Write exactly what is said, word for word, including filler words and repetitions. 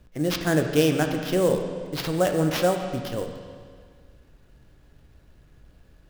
In this kind of game, not to kill is to let oneself be killed.